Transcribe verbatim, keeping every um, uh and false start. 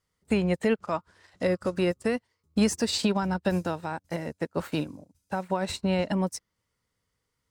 i nie tylko kobiety, jest to siła napędowa tego filmu. Ta właśnie emocjonalna